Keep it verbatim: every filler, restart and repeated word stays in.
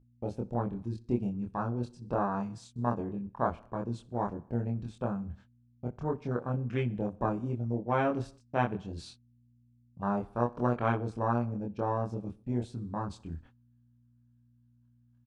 What's the point of this digging if I was to die, smothered and crushed by this water turning to stone, a torture undreamed of by even the wildest savages? I felt like I was lying in the jaws of a fearsome monster.